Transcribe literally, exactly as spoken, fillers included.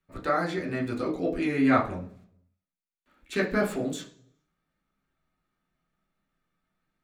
rapportage en neem dat ook op in je jaarplan. Check per fonds.